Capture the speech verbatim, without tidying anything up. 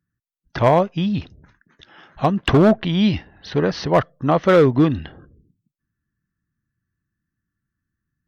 Ta i. Han tok i, så det svartna för ögon.